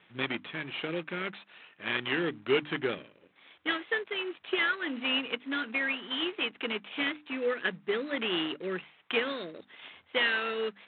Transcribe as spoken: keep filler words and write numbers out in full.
maybe ten shuttlecocks, and you're good to go. Now, if something's challenging, it's not very easy. It's going to test your ability or skill. So